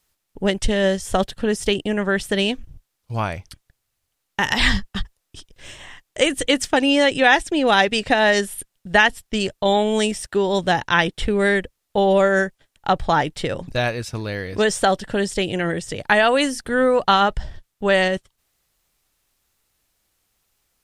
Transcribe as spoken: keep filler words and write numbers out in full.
went to South Dakota State University. Why? Uh, it's it's funny that you asked me why, because that's the only school that I toured or applied to. That is hilarious. Was South Dakota State University. I always grew up with